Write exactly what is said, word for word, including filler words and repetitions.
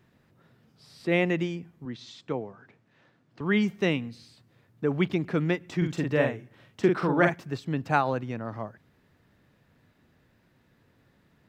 Sanity restored. Three things that we can commit to today to correct this mentality in our heart.